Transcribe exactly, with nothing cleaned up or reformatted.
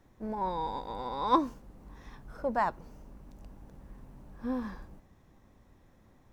หมอคือแบบ